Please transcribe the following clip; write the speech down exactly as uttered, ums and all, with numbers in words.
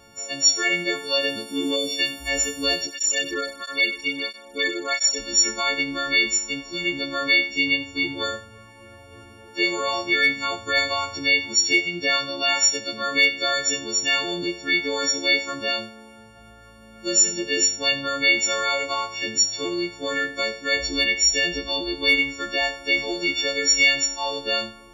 and spraying their blood in the blue ocean as it led to the center of Mermaid Kingdom, where the rest of the surviving mermaids, including the Mermaid King and Queen, were. They were all hearing how Crab Octonate was taking down the last of the mermaid guards and was now only three doors away from them. Listen to this: when mermaids are out of options, totally cornered by threat to an extent of only waiting for death, they hold each other's hands, all of them.